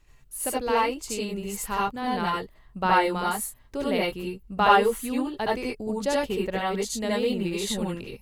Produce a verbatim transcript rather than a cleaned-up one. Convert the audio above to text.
Supply chain ਦੀ ਸਥਾਪਨਾ ਨਾਲ biomass ਤੋਂ ਲੈ ਕੇ ਬਾਇਓਫਿਊਲ ਅਤੇ ਊਰਜਾ ਖੇਤਰਾਂ ਵਿੱਚ ਨਵੇਂ ਨਿਵੇਸ਼ ਹੋਣਗੇ।